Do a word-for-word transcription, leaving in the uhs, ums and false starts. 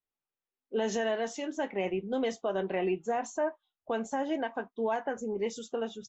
Les generacions de crèdit només poden realitzar-se quan s'hagen efectuat els ingressos que les justifiquin.